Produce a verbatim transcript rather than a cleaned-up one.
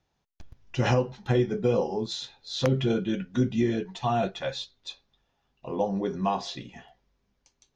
To help pay the bills, Sota did Goodyear tire tests along with Marcy.